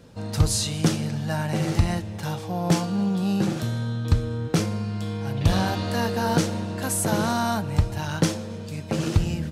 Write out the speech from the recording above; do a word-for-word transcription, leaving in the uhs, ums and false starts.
閉じられた本にあなたが重ね